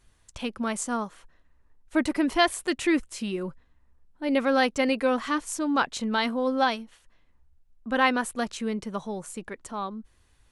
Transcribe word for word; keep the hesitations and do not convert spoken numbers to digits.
take myself. For to confess the truth to you, I never liked any girl half so much in my whole life. But I must let you into the whole secret, Tom.